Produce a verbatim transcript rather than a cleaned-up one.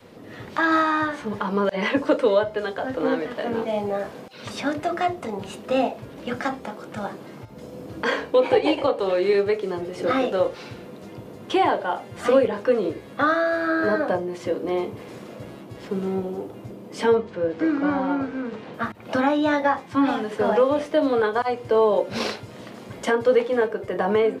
ああ、そう、あ、まだやること終わってなかったなみたいな。みたいな。ショートカットにして良かったことはもっといいことを言うべきなんでしょうけど、はい、ケアがすごい楽になったんですよね。はい、そのシャンプーとか、あ、ドライヤーがそうなんですよ。どうしても長いとちゃんとできなくてダメ